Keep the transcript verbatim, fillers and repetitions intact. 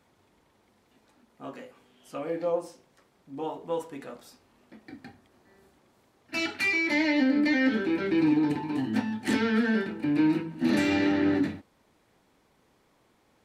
Okay, so here goes both both pickups.